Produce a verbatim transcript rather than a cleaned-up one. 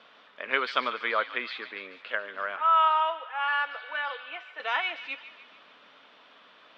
And who are some of the V I Ps you've been carrying around? Oh, um, well, yesterday, if you